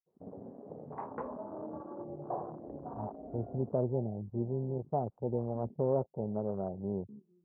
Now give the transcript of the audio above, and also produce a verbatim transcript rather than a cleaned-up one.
そうするとあれじゃない、自分のさ、子供が小学校になる前に、うん